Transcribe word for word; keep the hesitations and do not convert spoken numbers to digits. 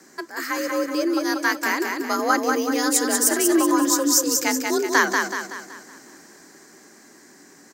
Hairudin mengatakan bahwa dirinya sudah sering mengonsumsi ikan buntal.